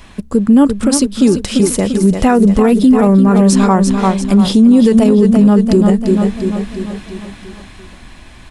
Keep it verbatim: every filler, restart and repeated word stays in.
I could not prosecute, he said, without breaking our mother's heart, and he knew that I would not do that.